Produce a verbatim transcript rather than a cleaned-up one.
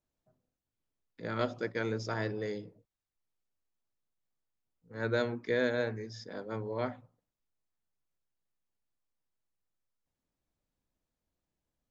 يا بختك اللي صاحي الليل، ما دام كان الشباب واحد.